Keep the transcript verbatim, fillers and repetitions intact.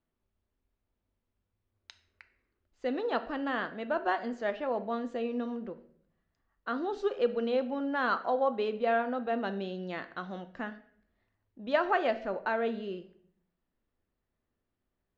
Sɛ menya kwan a mebɛba nsrahwɛ wɔ bɔnsa yinom do. Ahosu ebunebun na ɔwɔ beebiara no bɛma menya ahomka. Bea hɔ yɛ fɛw ara yie.